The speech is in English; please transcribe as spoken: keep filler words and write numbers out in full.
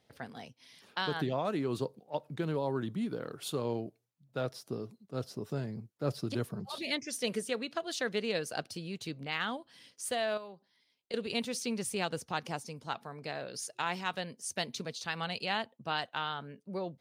differently. Um, but the audio is going to already be there. So that's the, that's the thing. That's the yeah, difference. It'll be interesting because yeah, we publish our videos up to YouTube now. So it'll be interesting to see how this podcasting platform goes. I haven't spent too much time on it yet, but um, we'll